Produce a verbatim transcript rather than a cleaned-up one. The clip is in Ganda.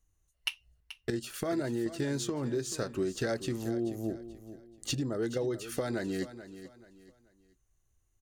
Ekifaananyi eky'ensonda essatu ekya kivuuvu kiri mabega w'ekifaananyi